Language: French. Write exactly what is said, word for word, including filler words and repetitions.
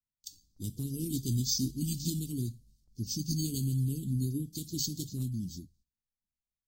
La parole est à Monsieur Olivier Marleix, pour soutenir l'amendement numéro quatre cent quatre-vingt-douze.